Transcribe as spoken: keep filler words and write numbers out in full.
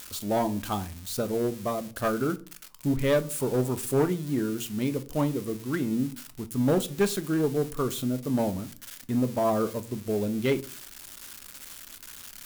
this long time, said old Bob Carter, who had for over forty years made a point of agreeing with the most disagreeable person at the moment in the bar of the Bull and Gate.